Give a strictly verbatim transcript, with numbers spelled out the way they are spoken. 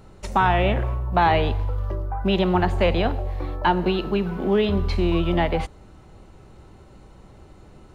Inspired by Miriam Monasterio, and we, we were into United States.